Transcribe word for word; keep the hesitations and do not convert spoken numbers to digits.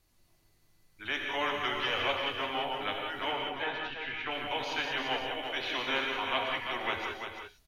L'école devient rapidement la plus grande institution d'enseignement professionnel en Afrique de l'Ouest.